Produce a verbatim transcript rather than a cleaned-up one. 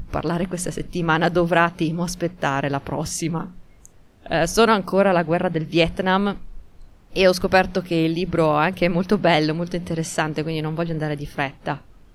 parlare questa settimana, dovrà Timo aspettare la prossima. Eh, sono ancora alla guerra del Vietnam e ho scoperto che il libro anche è molto bello, molto interessante, quindi non voglio andare di fretta.